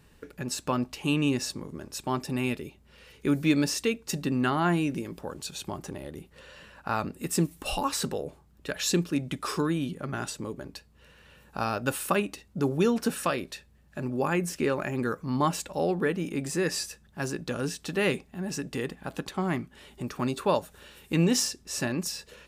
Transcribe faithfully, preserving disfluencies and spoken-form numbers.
and spontaneous movement, spontaneity. It would be a mistake to deny the importance of spontaneity. Um, it's impossible to simply decree a mass movement. Uh, the fight, the will to fight, and wide-scale anger must already exist, as it does today, and as it did at the time in twenty twelve. In this sense,